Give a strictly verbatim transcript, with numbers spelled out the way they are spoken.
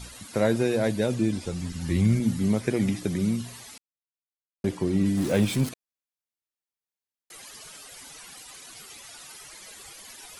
traz a, a ideia dele, sabe? Bem, bem materialista, bem... E a gente não